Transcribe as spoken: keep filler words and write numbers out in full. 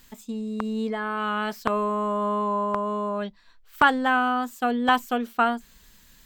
Si, la, sol, fa, la, sol, la, sol, fa.